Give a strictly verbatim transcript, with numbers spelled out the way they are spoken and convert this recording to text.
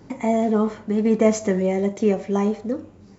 I don't know maybe that's the reality of life no